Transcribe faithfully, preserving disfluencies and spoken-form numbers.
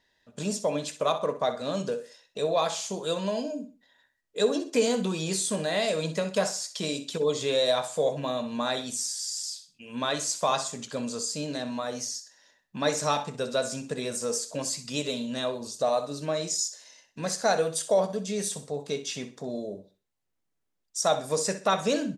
principalmente para propaganda, eu acho, eu não, eu entendo isso, né? Eu entendo que, as, que, que hoje é a forma mais, mais fácil, digamos assim, né? Mais, mais rápida das empresas conseguirem, né, os dados, mas, mas, cara, eu discordo disso, porque, tipo, sabe, você tá vendo.